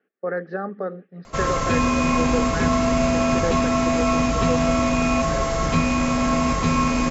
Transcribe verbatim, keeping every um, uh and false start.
For example, instead of typing Google Maps, consider activating Google Maps.